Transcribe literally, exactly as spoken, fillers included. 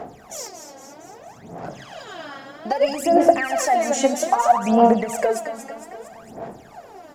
The reasons and solutions are being discussed.